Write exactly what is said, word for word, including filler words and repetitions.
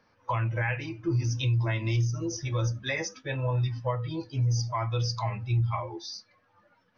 Contrary to his inclinations, he was blessed when only fourteen in his father's counting-house.